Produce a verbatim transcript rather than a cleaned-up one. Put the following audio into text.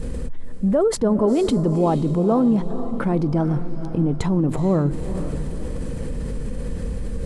"Those don't go into the Bois de Boulogne," cried Adela, in a tone of horror.